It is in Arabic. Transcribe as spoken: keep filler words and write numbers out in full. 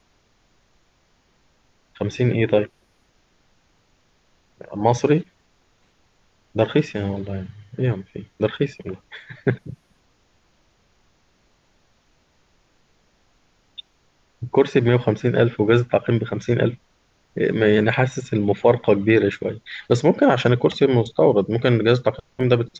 خمسين ايه طيب؟ مصري. ده رخيص يعني والله يعني. ايه يا عم فيه ده رخيص والله. الكرسي بمية وخمسين ألف وجهاز التعقيم بخمسين ألف. إيه، ما- يعني حاسس المفارقة كبيرة شوية. بس ممكن عشان الكرسي مستورد، ممكن جهاز التعقيم ده